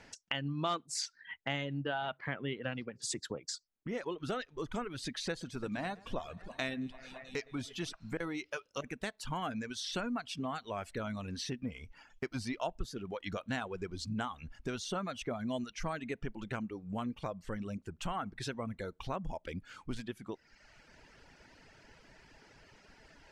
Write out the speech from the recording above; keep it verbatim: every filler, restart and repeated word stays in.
and months, and uh, apparently it only went for six weeks. Yeah, well, it was only, it was kind of a successor to the Mad Club, and it was just very, like at that time, there was so much nightlife going on in Sydney. It was the opposite of what you got now, where there was none. There was so much going on that trying to get people to come to one club for any length of time, because everyone would go club hopping, was a difficult